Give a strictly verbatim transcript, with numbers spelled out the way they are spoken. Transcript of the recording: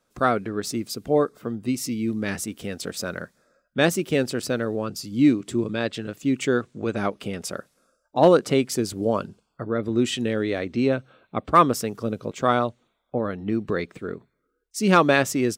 Proud to receive support from V C U Massey Cancer Center. Massey Cancer Center wants you to imagine a future without cancer. All it takes is one, a revolutionary idea, a promising clinical trial, or a new breakthrough. See how Massey is